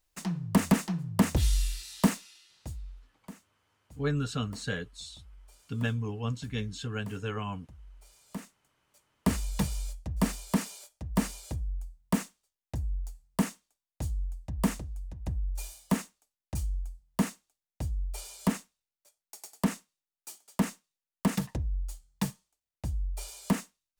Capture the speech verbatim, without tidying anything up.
When the sun sets, the men will once again surrender their arms.